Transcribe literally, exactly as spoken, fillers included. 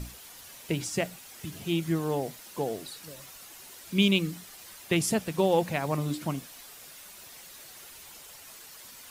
they set behavioral goals. Yeah. Meaning, they set the goal, okay, I want to lose twenty.